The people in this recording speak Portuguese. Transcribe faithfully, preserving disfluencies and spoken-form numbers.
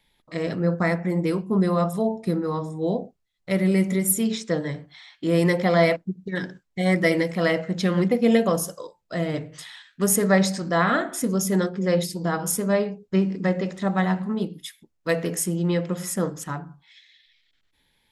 É, meu pai aprendeu com meu avô, porque meu avô era eletricista, né? E aí naquela época, tinha- é, daí naquela época tinha muito aquele negócio, é, você vai estudar, se você não quiser estudar, você vai, ter- vai ter que trabalhar comigo, tipo, vai ter que seguir minha profissão, sabe?